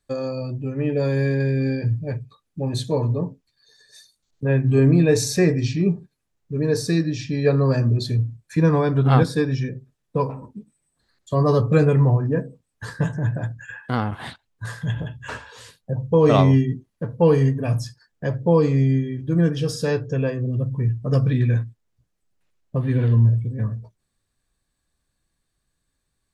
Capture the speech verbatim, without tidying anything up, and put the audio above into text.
eh, duemila, e- ecco, mo mi scordo, nel duemilasedici, duemilasedici a novembre, sì, fine novembre Ah, duemilasedici, no, sono andato a prendere moglie. ah, E bravo. poi, e poi, grazie, e poi il duemiladiciassette lei è venuta qui, ad aprile, a vivere con me, praticamente.